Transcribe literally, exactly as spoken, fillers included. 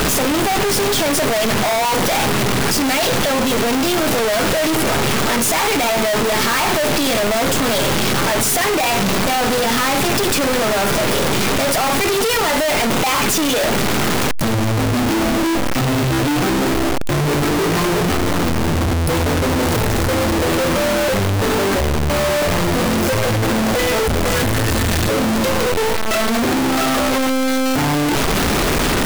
So we will have a chance of rain all day. Tonight it will be windy with a low thirty-four. On Saturday there will be a high fifty and a low twenty-eight. On Sunday there will be a high fifty-two and a low thirty. That's all for D J Weather, and back to you.